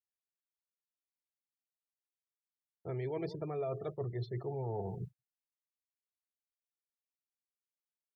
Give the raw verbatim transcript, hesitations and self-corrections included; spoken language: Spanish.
A mí igual me sienta mal la otra porque soy como,